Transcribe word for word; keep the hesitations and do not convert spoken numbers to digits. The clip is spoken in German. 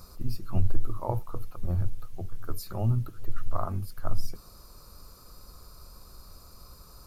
Diese konnte durch Aufkauf der Mehrheit der Obligationen durch die Ersparniskasse